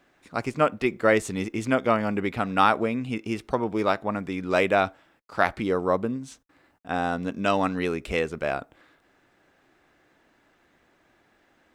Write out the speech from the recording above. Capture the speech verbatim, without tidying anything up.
like he's not Dick Grayson. He's, he's not going on to become Nightwing. He, he's probably like one of the later, crappier Robins um, that no one really cares about.